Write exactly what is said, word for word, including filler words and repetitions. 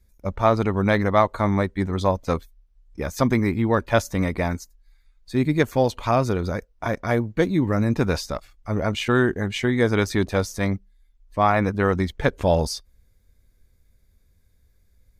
a positive or negative outcome might be the result of, yeah, something that you weren't testing against. So you could get false positives. I, I, I bet you run into this stuff. I'm, I'm sure, I'm sure you guys at S E O testing find that there are these pitfalls.